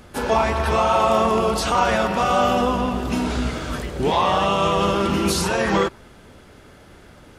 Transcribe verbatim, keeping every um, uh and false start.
White clouds high above, once they were